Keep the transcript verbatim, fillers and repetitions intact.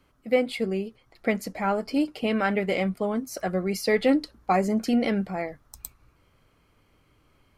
Eventually, the principality came under the influence of a resurgent Byzantine Empire.